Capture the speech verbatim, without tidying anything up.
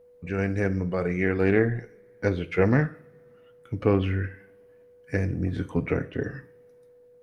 Joined him about a year later as a drummer, composer, and musical director.